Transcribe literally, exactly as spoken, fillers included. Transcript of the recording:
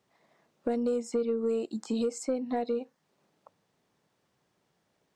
banezerewe igihe sentare.